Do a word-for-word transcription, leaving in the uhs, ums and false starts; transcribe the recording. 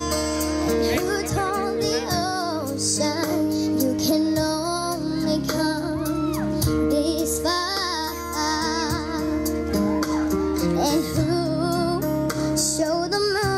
You told the ocean you can only come this far, and who showed the moon